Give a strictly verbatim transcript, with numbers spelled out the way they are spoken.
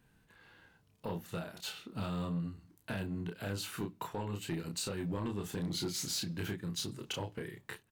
of that. Um, and as for quality, I'd say one of the things is the significance of the topic.